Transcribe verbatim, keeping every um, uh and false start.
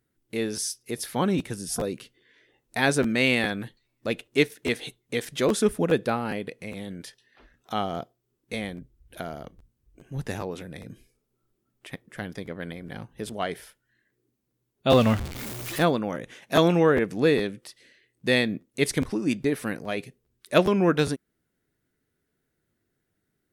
is it's funny because it's like, as a man, like if if if Joseph would have died and uh and uh what the hell was her name? Try, trying to think of her name now. His wife, Eleanor. Eleanor. Eleanor had lived, then it's completely different. Like Eleanor doesn't